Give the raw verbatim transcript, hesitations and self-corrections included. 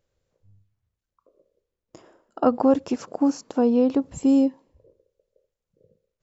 а горький вкус твоей любви